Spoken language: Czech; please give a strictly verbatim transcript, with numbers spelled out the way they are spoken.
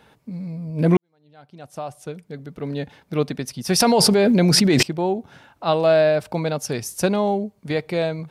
nemluvím ani v nějaký nadsázce, jak by pro mě bylo typický. Což samo o sobě nemusí být chybou, ale v kombinaci s cenou, věkem